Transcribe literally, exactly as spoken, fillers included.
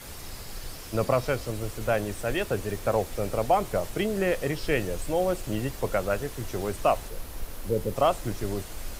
На прошедшем заседании Совета директоров Центробанка приняли решение снова снизить показатель ключевой ставки. В этот раз ключевую